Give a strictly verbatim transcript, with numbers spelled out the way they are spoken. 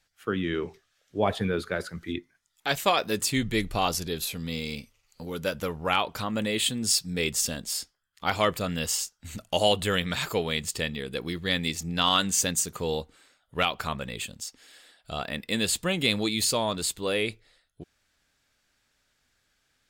for you watching those guys compete? I thought the two big positives for me were that the route combinations made sense. I harped on this all during McElwain's tenure, that we ran these nonsensical route combinations. Uh, and in the spring game, what you saw on display